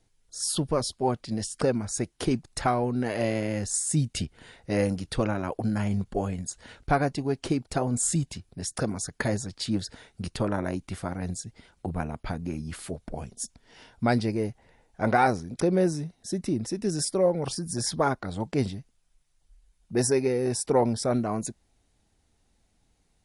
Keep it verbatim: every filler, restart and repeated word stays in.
SuperSport nesicema seCape Town eh City eh ngithola la u nine points phakathi kweCape Town City nesicema seKaizer Chiefs ngithola la idifference kuba lapha ke yi four points manje ke angazi icemezi sithini sithi zi strong or sithi zisibaga zonke nje bese ke Strong Sundowns